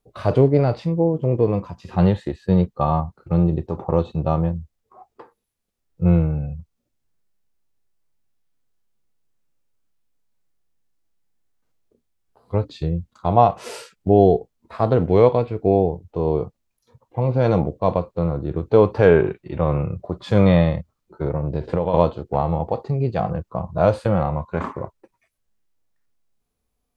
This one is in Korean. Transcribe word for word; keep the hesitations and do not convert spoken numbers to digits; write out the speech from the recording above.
가족이나 친구 정도는 같이 다닐 수 있으니까 그런 일이 또 벌어진다면, 음, 그렇지. 아마 뭐 다들 모여가지고 또 평소에는 못 가봤던 어디 롯데호텔 이런 고층에 그런 데 들어가가지고 아마 버팅기지 않을까. 나였으면 아마 그랬을 것 같아.